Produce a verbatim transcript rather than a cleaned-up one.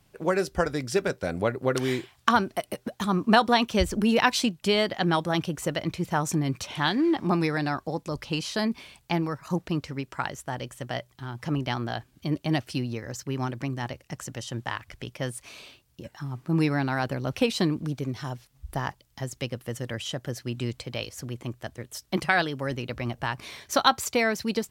What is part of the exhibit then? What what do we... Um, um, Mel Blanc is... We actually did a Mel Blanc exhibit in two thousand ten when we were in our old location, and we're hoping to reprise that exhibit uh, coming down the... In, in a few years. We want to bring that ex- exhibition back because uh, when we were in our other location, we didn't have that as big a visitorship as we do today. So we think that it's entirely worthy to bring it back. So upstairs, we just